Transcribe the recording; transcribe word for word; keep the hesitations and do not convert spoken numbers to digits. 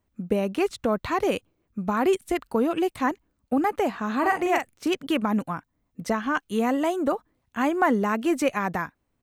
ᱵᱮᱹᱜᱮᱡᱽ ᱴᱚᱴᱷᱟ ᱨᱮ ᱵᱟᱹᱲᱤᱡ ᱥᱮᱫ ᱠᱚᱭᱚᱜ ᱞᱮᱠᱷᱟᱱ ᱚᱱᱟᱛᱮ ᱦᱟᱦᱟᱲᱟᱜ ᱨᱮᱭᱟᱜ ᱪᱮᱫ ᱜᱮ ᱵᱟᱹᱱᱩᱜᱼᱟ ᱡᱟᱦᱟᱸ ᱮᱭᱟᱨᱞᱟᱭᱤᱱ ᱫᱚ ᱟᱭᱢᱟ ᱞᱟᱜᱮᱡᱽᱼᱮ ᱟᱫᱼᱟ ᱾